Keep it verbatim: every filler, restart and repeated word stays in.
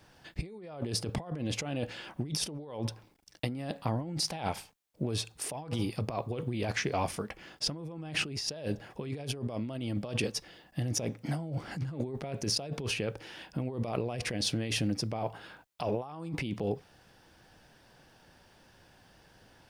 Here we are, this department is trying to reach the world, and yet our own staff was foggy about what we actually offered. Some of them actually said, well, you guys are about money and budgets. And it's like, no, no, we're about discipleship, and we're about life transformation. It's about allowing people